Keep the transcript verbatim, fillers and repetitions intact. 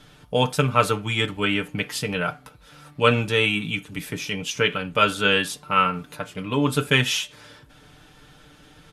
Autumn has a weird way of mixing it up. One day you can be fishing straight line buzzers and catching loads of fish.